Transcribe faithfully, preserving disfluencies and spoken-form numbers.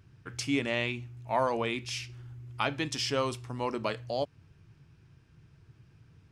or T N A, R O H. I've been to shows promoted by all